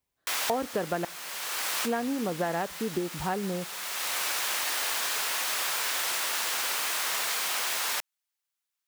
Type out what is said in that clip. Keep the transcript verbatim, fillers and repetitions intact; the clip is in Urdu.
اور کربلا اسلامی مزارات کی دیکھ بھال میں